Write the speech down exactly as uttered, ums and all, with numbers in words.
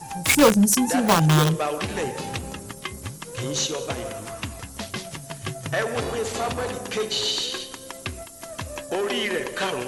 是有什么心机玩吗？ọba orílẹ̀ kì í ṣe ọba ìlú. ẹ wo ìwé Sámúẹ́lì kejì orí rẹ̀ karùn-ún